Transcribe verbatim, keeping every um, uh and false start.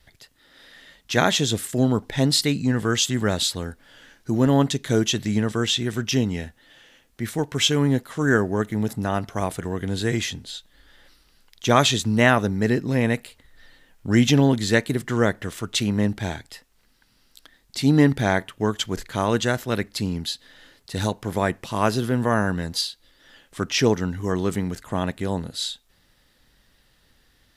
Josh is a former Penn State University wrestler who went on to coach at the University of Virginia before pursuing a career working with nonprofit organizations. Josh is now the Mid-Atlantic Regional Executive Director for Team Impact. Team Impact works with college athletic teams to help provide positive environments for children who are living with chronic illness.